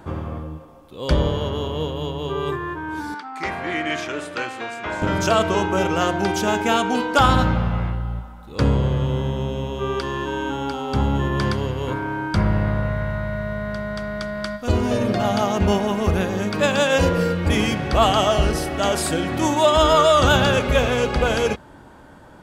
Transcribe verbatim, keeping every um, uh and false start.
Chi finisce stesso si è schiacciato per la buccia che ha buttato. Per l'amore che ti basta se il tuo è che per